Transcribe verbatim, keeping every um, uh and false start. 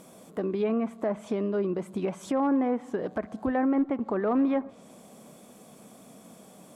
También está haciendo investigaciones, particularmente en Colombia.